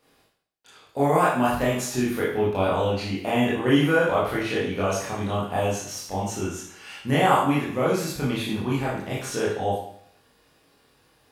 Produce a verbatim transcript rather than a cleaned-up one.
All right, my thanks to Fretboard Biology and Reverb. I appreciate you guys coming on as sponsors. Now, with Rose's permission, we have an excerpt of